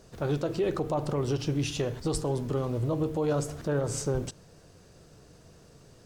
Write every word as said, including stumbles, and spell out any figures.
Także taki ekopatrol rzeczywiście został uzbrojony w nowy pojazd. Teraz